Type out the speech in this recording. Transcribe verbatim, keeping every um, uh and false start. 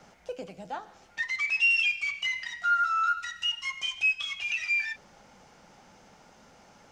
¿Qué querés cantar?